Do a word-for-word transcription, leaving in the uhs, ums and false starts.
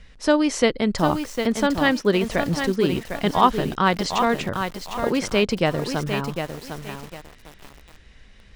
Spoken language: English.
So we sit and talk, so sit and, and sometimes talk, Liddy and threatens sometimes to leave, threatens and to often leave, I discharge often her, I discharge but we stay together, somehow. We stay together somehow.